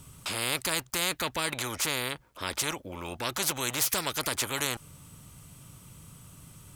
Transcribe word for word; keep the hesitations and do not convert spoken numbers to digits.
हें काय तें कपाट घेवचें हाचेर उलोवपाकच भंय दिसता म्हाका ताचे कडेन.